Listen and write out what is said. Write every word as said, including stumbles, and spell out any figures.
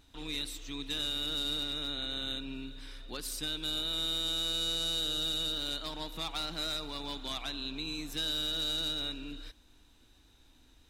يسجدان والسماء رفعها ووضع الميزان